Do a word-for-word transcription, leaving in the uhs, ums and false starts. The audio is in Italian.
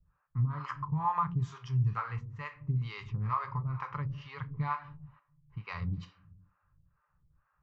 ma il coma che soggiunge dalle sette e dieci alle nove e quarantatré circa, figa, è